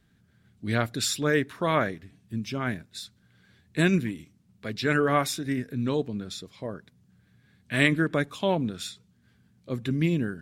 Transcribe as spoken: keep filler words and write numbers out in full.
We have to slay pride in giants, envy by generosity and nobleness of heart, anger by calmness of demeanor